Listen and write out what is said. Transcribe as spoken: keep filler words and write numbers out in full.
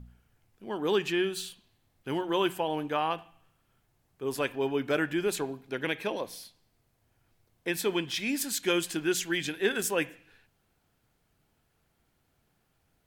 They weren't really Jews. They weren't really following God. But it was like, well, we better do this or they're going to kill us. And so when Jesus goes to this region, it is like